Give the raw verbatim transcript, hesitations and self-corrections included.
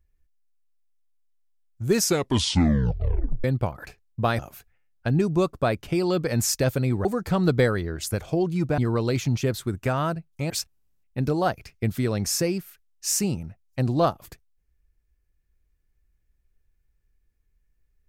This episode, in part, by Love, a new book by Caleb and Stephanie. Overcome the barriers that hold you back in your relationships with God and, and delight in feeling safe, seen, and loved.